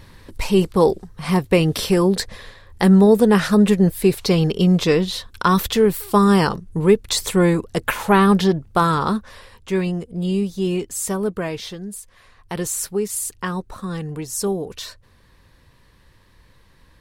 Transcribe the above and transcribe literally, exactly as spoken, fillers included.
people have been killed and more than one hundred fifteen injured after a fire ripped through a crowded bar during New Year celebrations at a Swiss alpine resort.